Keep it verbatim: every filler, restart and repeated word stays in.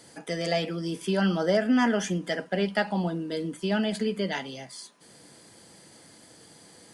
De la erudición moderna los interpreta como invenciones literarias.